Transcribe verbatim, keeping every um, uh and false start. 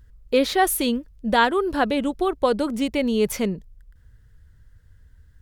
এষা সিং দারুণভাবে রুপোর পদক জিতে নিয়েছেন।